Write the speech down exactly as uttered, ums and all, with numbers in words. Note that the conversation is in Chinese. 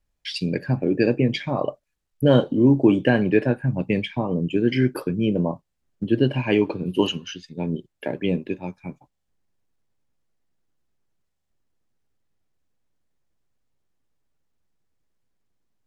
事情，你的看法又对他变差了。那如果一旦你对他的看法变差了，你觉得这是可逆的吗？你觉得他还有可能做什么事情让你改变对他的看法？